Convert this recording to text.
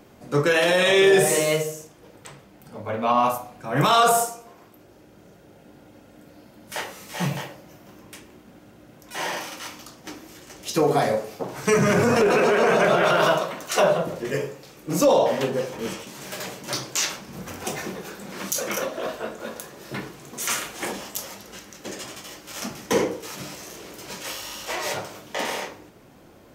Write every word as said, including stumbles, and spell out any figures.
ドックでーす。頑張ります。頑張ります。人を変えよう。嘘。